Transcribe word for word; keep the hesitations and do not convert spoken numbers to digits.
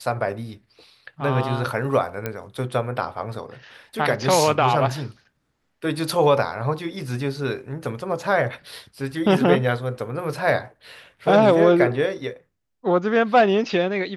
三百粒，那个就是啊，很软的那种，就专门打防守的，就哎，凑合感觉使不打吧。上劲。对，就凑合打，然后就一直就是你怎么这么菜啊？这就一直被人家说怎么这么菜啊？说你哎，这个感我觉也我这边半年前那个一